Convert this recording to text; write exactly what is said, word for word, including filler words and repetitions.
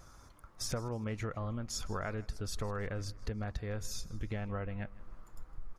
Several major elements were added to the story as DeMatteis began writing it.